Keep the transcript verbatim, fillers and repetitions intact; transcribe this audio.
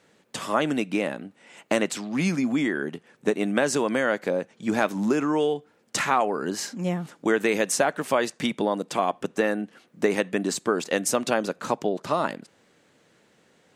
time and again. And it's really weird that in Mesoamerica, you have literal towers yeah. where they had sacrificed people on the top, but then they had been dispersed, and sometimes a couple times.